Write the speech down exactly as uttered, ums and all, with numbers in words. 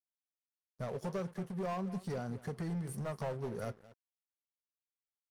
Ya o kadar kötü bir andı ki yani köpeğim yüzünden kavga ya.